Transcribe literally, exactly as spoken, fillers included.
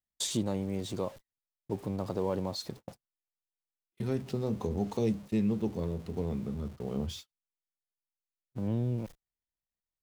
しいなイメージが僕の中ではありますけど。意外となんか僕は行ってのどかなとこなんだなと思いました。うーん。